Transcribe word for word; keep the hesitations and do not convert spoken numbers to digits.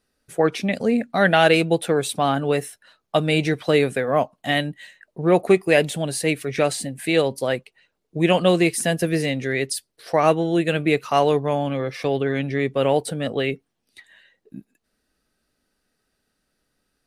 unfortunately, are not able to respond with a major play of their own. And real quickly, I just want to say for Justin Fields, like, we don't know the extent of his injury. It's probably going to be a collarbone or a shoulder injury, but ultimately